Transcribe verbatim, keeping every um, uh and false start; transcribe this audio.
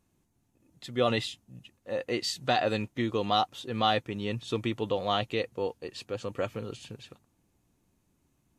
to be honest, it's better than Google Maps, in my opinion. Some people don't like it, but it's personal preference.